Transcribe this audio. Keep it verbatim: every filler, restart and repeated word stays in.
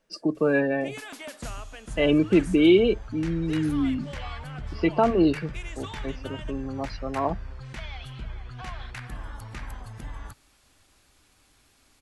escuto é, é M P B e sertanejo, pensando assim no nacional.